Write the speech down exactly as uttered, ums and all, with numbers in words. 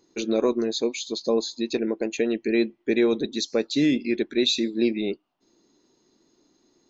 Международное сообщество стало свидетелем окончания периода деспотии и репрессий в Ливии.